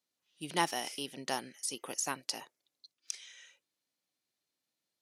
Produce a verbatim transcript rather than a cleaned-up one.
You've never even done Secret Santa.